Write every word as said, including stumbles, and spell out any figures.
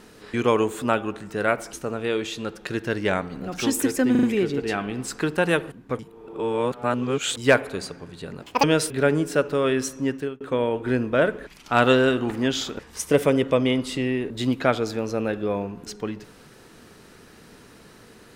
jurorów nagród literackich zastanawiają się nad kryteriami. Nad no wszyscy chcemy wiedzieć. Kryteriami. Więc kryteria o Pan już jak to jest opowiedziane. Natomiast granica to jest nie tylko Grünberg, ale również strefa niepamięci dziennikarza związanego z polityką.